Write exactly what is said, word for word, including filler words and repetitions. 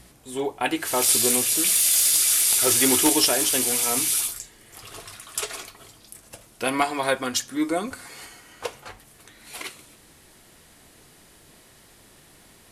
so adäquat zu benutzen, also die motorische Einschränkungen haben. Dann machen wir halt mal einen Spülgang.